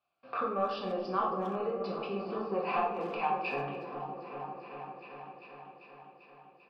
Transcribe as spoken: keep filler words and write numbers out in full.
Promotion is not limited to pieces that have been captured.